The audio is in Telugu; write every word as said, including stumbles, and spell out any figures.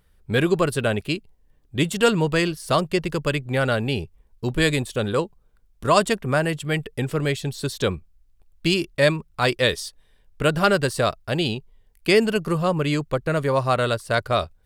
మెరుగుపరచడానికి డిజిటల్ మొబైల్ సాంకేతిక పరిజ్ఞానాన్ని ఉపయోగించడంలో project management information system PMIS ప్రధాన దశ అని కేంద్ర గృహ మరియు పట్టణ వ్యవహారాల శాఖ